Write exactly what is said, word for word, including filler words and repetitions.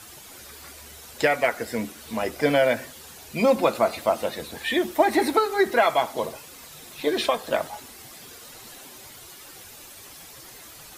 chiar dacă sunt mai tânără, nu pot face față acestor. Și faceți-vă voi treaba acolo. Și ele își fac treaba.